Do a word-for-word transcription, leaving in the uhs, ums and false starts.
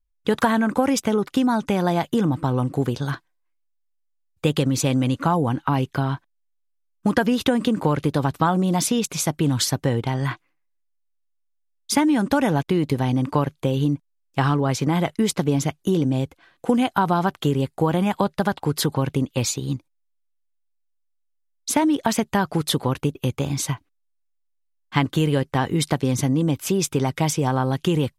jotka hän on koristellut kimalteella ja ilmapallon kuvilla. Tekemiseen meni kauan aikaa, mutta vihdoinkin kortit ovat valmiina siistissä pinossa pöydällä. Sammy on todella tyytyväinen kortteihin ja haluaisi nähdä ystäviensä ilmeet, kun he avaavat kirjekuoren ja ottavat kutsukortin esiin. Sammy asettaa kutsukortit eteensä. Hän kirjoittaa ystäviensä nimet siistillä käsialalla kirjekuoreen.